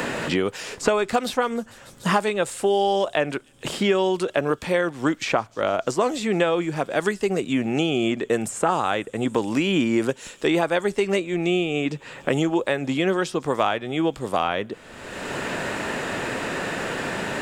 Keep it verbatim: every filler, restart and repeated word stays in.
you. So it comes from having a full and healed and repaired root chakra. As long as you know you have everything that you need inside, and you believe that you have everything that you need, and you will, and the universe will provide, and you will provide.